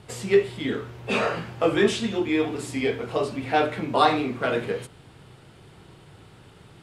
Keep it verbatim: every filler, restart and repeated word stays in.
See it here. Eventually you'll be able to see it because we have combining predicates.